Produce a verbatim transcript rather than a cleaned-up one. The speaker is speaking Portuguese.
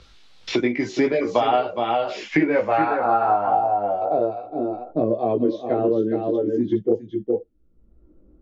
Você tem que se levar, levar se levar, se levar a, a, a, a uma escala, né?